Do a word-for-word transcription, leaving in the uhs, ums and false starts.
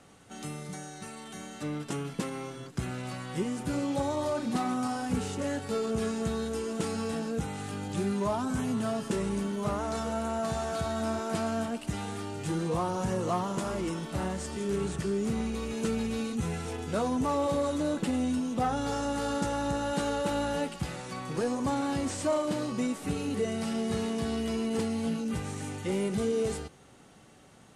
Is the Lord my shepherd? Do I nothing lack? Do I lie in pastures green? No more looking back. Will my soul be feeding in His